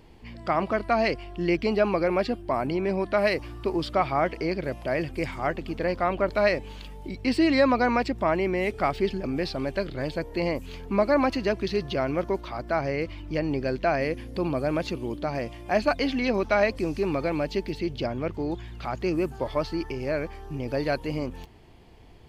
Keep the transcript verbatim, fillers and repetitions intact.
काम करता है। लेकिन जब मगरमच्छ पानी में होता है तो उसका हार्ट एक रेप्टाइल के हार्ट की तरह काम करता है, इसीलिए मगरमच्छ पानी में काफ़ी लंबे समय तक रह सकते हैं। मगरमच्छ जब किसी जानवर को खाता है या निगलता है तो मगरमच्छ रोता है। ऐसा इसलिए होता है क्योंकि मगरमच्छ किसी जानवर को खाते हुए बहुत सी एयर निगल जाते हैं।